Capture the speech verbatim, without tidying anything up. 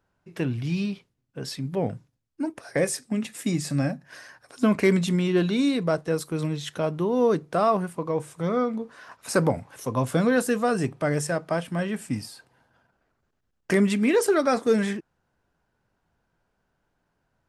ali, assim, bom, não parece muito difícil, né? Fazer um creme de milho ali, bater as coisas no liquidificador e tal, refogar o frango. Você, bom, refogar o frango eu já sei fazer, que parece a parte mais difícil. Creme de milho é você jogar as coisas.